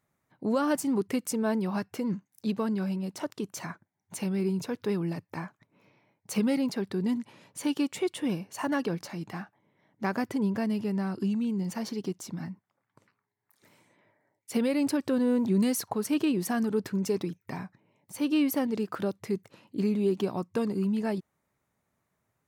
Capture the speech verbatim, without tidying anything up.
우아하진 못했지만 여하튼 이번 여행의 첫 기차 제메링 철도에 올랐다. 제메링 철도는 세계 최초의 산악열차이다. 나 같은 인간에게나 의미 있는 사실이겠지만. 제메링 철도는 유네스코 세계유산으로 등재돼 있다. 세계유산들이 그렇듯 인류에게 어떤 의미가